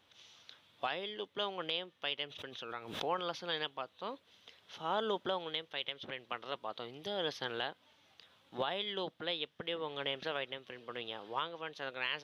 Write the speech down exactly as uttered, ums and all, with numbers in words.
while லூப்பில் உங்கள் name five times print சொல்கிறாங்க. போன லெசனில் என்ன பார்த்தோம், ஃபார் லூப்பில் உங்கள் நேம் ஃபைவ் டைம்ஸ் பிரிண்ட் பண்ணுறதை பார்த்தோம். இந்த லெசனில் while லூப்பில் எப்படி உங்கள் நேம்ஸை ஃபைவ் டைம் பிரிண்ட் பண்ணுவீங்க. வாங்க ஃப்ரெண்ட்ஸ் அதுக்கு ஆன்சர்